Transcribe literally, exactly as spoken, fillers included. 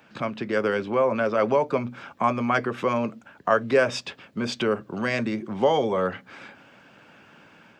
come together as well. And as I welcome on the microphone our guest, Mister Randy Voller.